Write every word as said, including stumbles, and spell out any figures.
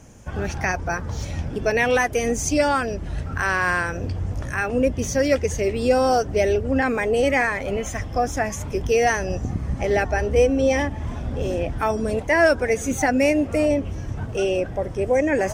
no escapa. Y poner la atención a, a un episodio que se vio de alguna manera en esas cosas que quedan en la pandemia, eh, aumentado precisamente eh, porque, bueno, la